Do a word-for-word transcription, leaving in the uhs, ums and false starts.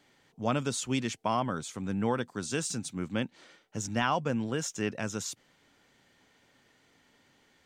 One of the Swedish bombers from the Nordic resistance movement has now been listed as a